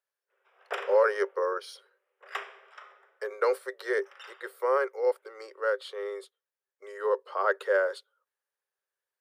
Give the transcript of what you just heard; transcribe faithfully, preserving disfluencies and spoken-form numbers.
audio bursts. And don't forget, you can find Off the Meat Rat Chain's New York podcast